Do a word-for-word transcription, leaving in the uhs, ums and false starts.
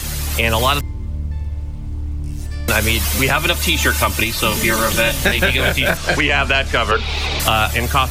And a lot of, I mean, we have enough t-shirt companies, so if you're a vet, they can get a t-shirt. We have that covered. Uh, and coffee.